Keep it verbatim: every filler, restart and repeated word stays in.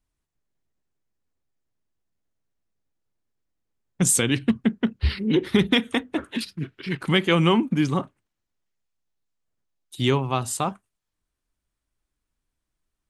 Sério? Como é que é o nome? Diz lá. Kiyovasa?